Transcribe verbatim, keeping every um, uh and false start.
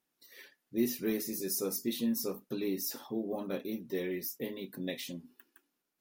This raises the suspicions of police, who wonder if there is any connection.